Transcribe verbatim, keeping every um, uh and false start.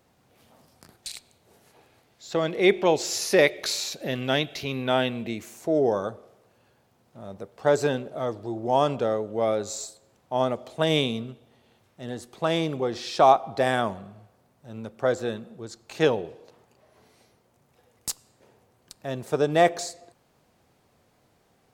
So on April sixth in nineteen ninety-four, uh, the president of Rwanda was on a plane, and his plane was shot down, and the president was killed. And for the next